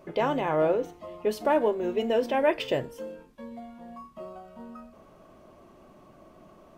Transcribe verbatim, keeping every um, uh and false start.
down arrows, your sprite will move in those directions.